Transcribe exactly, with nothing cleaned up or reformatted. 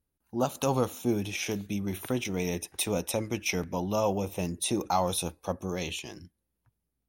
Leftover food should be refrigerated to a temperature below within two hours of preparation.